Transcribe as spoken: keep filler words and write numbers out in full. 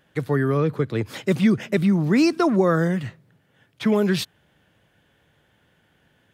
for you really quickly. If you, if you read the word to understand